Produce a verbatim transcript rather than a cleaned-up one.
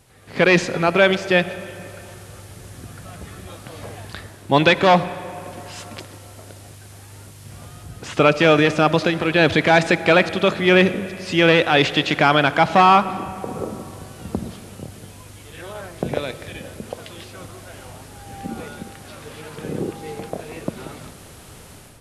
Chris na druhém místě. Monteko ztratil jezdce na poslední průtěrné překážce. Kelek v tuto chvíli v cíli a ještě čekáme na Kafa. Kelek.